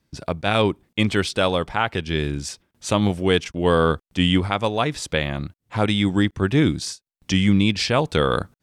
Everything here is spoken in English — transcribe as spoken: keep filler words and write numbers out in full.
about interstellar packages, some of which were, do you have a lifespan? How do you reproduce? Do you need shelter?